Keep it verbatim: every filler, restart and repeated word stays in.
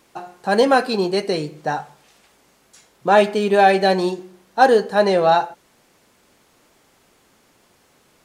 種まきに出て行った。まいている間にある種は